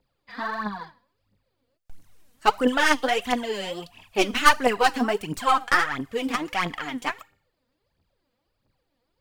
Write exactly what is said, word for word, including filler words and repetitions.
ค่ะขอบคุณมากเลยค่ะหนึ่งเห็นภาพเลยว่าทำไมถึงชอบอ่านพื้นฐานการอ่านจาก